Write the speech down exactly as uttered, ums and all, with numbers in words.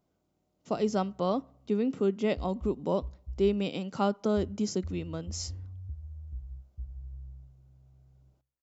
For example, during project or group work, they may encounter disagreements.